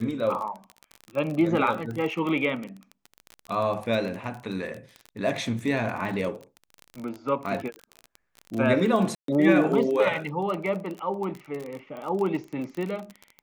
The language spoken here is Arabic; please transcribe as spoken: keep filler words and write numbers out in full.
جميل قوي. اه فان ديزل جميل عامل قوي. فيها شغل جامد. اه فعلا، حتى ال- الاكشن فيها عالي قوي، بالظبط عالي كده. ف وجميله ومسليه و... وميزته يعني هو جاب الاول في في اول السلسله